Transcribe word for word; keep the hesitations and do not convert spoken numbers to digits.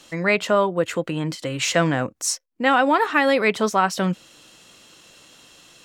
Rachel, which will be in today's show notes. Now, I want to highlight Rachel's last known